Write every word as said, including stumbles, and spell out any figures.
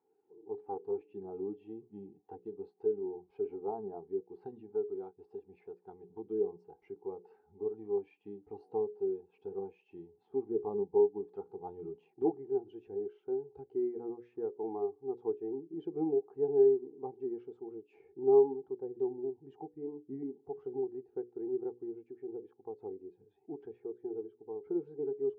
otwartości na ludzi i takiego stylu przeżywania wieku sędziwego, jak jesteśmy świadkami, budujące. Przykład gorliwości, prostoty, szczerości w służbie Panu Bogu i w traktowaniu ludzi. Długich lat życia jeszcze, takiej radości, jaką ma na co dzień i żeby mógł jak najbardziej jeszcze służyć nam tutaj w domu biskupim i poprzez modlitwę, której nie brakuje w życiu księdza biskupa całej diecezji. Uczę się od księdza biskupa przede wszystkim takiego